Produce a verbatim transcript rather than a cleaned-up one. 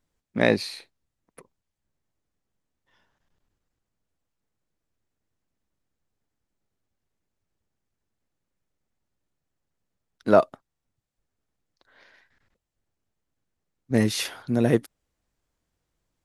ماشي. لا. ماشي، انا لعبت.